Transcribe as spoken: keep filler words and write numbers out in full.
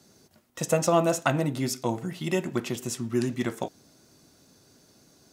To stencil on this, I'm going to use Overheated, which is this really beautiful